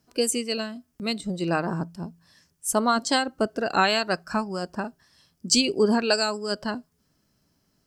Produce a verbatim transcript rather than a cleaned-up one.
कैसे जलाएं? मैं झुंझला रहा था। समाचार पत्र आया रखा हुआ था, जी उधर लगा हुआ था।